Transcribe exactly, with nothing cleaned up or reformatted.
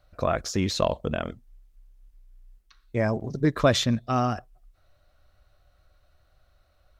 that you solve for them? Yeah, well, good question. Uh,